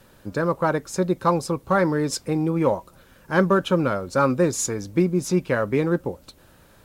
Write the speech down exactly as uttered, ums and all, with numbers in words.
Democratic City Council primaries in New York. I'm Bertram Niles, and this is B B C Caribbean Report.